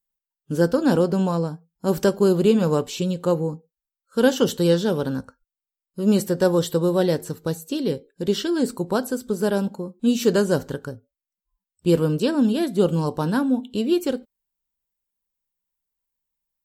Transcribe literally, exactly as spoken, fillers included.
Зато народу мало, а в такое время вообще никого. Хорошо, что я жаворонок. Вместо того, чтобы валяться в постели, решила искупаться с позаранку, еще до завтрака. Первым делом я сдернула панаму, и ветер